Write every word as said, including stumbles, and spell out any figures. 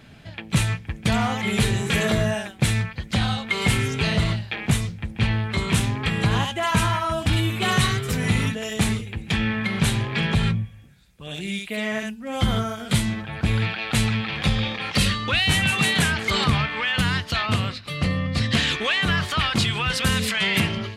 Dog is there. Dog is there. My dog, he got three legs, but he can't run.